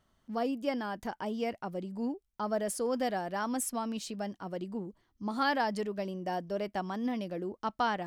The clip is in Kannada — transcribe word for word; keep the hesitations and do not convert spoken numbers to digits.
ವೈದ್ಯನಾಥ ಅಯ್ಯರ್ ಅವರಿಗೂ ಅವರ ಸೋದರ ರಾಮಸ್ವಾಮಿ ಶಿವನ್ ಅವರಿಗೂ ಮಹಾರಾಜರುಗಳಿಂದ ದೊರೆತ ಮನ್ನಣೆಗಳು ಅಪಾರ.